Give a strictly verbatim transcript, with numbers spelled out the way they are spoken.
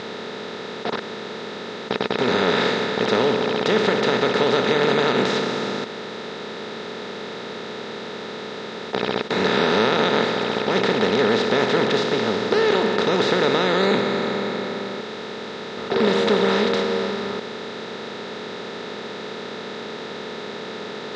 It's a whole different type of cold up here in the mountains. Nah, why couldn't the nearest bathroom just be a little closer to my room? Mister Wright?